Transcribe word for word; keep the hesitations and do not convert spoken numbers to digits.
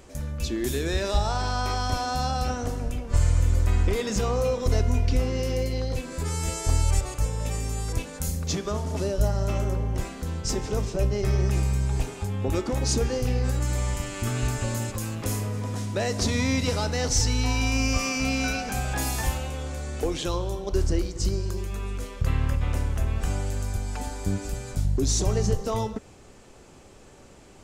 Tu les verras, ils auront des bouquets. Tu m'enverras ces fleurs fanées pour me consoler. Mais tu diras merci aux gens de Tahiti. Où sont les étangs?